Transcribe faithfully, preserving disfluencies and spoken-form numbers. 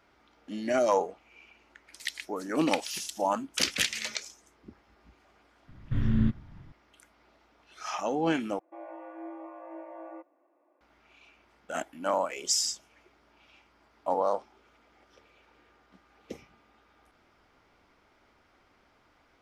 No. Well, you're no fun. How in the... that noise? Oh well.